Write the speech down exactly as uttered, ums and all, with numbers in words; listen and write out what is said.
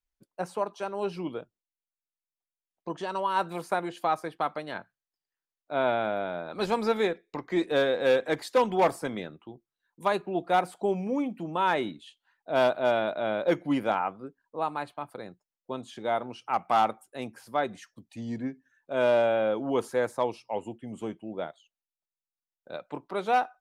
a sorte já não ajuda. Porque já não há adversários fáceis para apanhar. Uh, mas vamos a ver. Porque uh, uh, a questão do orçamento vai colocar-se com muito mais uh, uh, uh, acuidade lá mais para a frente. Quando chegarmos à parte em que se vai discutir uh, o acesso aos, aos últimos oito lugares. Uh, porque, para já,